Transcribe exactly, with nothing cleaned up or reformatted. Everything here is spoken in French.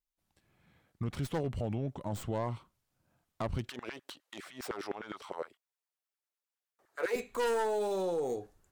Notre histoire reprend donc un soir, après qu'Imric ait fini sa journée de travail. Rico!